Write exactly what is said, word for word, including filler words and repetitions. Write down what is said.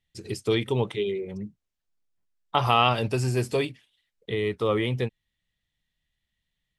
Estoy como que, ajá, entonces estoy eh, todavía intentando.